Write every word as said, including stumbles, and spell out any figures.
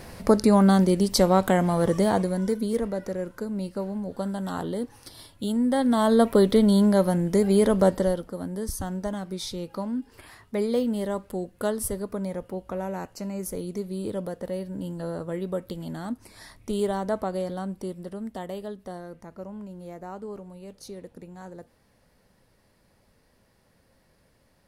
முப்பத்தி ஒன்றாம் தேதி செவ்வாய்க்கிழமை வருது. அது வந்து வீரபத்திரருக்கு மிகவும் உகந்த நாள். இந்த நாளில் போயிட்டு நீங்கள் வந்து வீரபத்திரருக்கு வந்து சந்தன அபிஷேகம், வெள்ளை நிற பூக்கள், சிகப்பு நிற பூக்களால் அர்ச்சனை செய்து வீரபத்திரை நீங்கள் வழிபட்டிங்கன்னா தீராத பகையெல்லாம் தீர்ந்துடும், தடைகள் த தகரும். நீங்கள் ஏதாவது ஒரு முயற்சி எடுக்கிறீங்க, அதில்